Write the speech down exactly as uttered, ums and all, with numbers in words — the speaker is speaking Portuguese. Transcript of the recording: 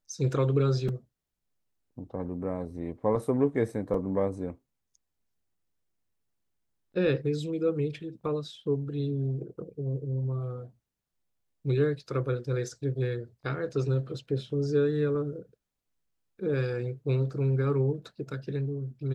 Central do Brasil. Central do Brasil. Fala sobre o que, Central do Brasil? É, resumidamente, ele fala sobre u- uma mulher que trabalha dela escrever cartas, né, para as pessoas, e aí ela é, encontra um garoto que está querendo